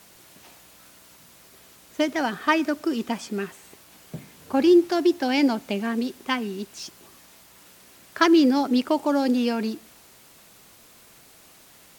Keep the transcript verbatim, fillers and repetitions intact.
それでは拝読いたします。コリント人への手紙だいいち。神の御心により、